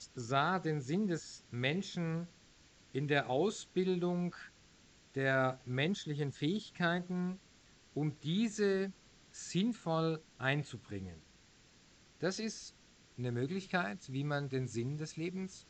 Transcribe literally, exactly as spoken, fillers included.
sah den Sinn des Menschen in der Ausbildung der menschlichen Fähigkeiten, um diese sinnvoll einzubringen. Das ist eine Möglichkeit, wie man den Sinn des Lebens